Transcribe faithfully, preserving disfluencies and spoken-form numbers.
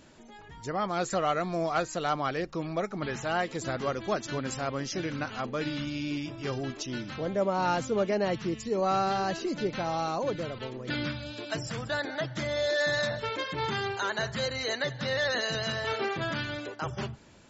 Jama'a masu sauraron mu assalamu alaikum, barkamu da sake saduwa da ku a cikin wani sabon shirin na a bari ya huce. Wanda masu magana ke cewa shi ke kawo da rabon wani. A Sudan nake, a Najeriya nake, a